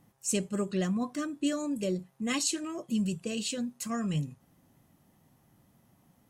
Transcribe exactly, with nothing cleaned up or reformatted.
se proclamó campeón del National Invitation Tournament.